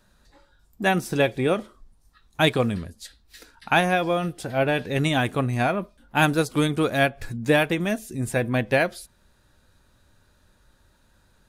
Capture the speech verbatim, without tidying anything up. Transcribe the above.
Then select your icon image. I haven't added any icon here. I am just going to add that image inside my tabs.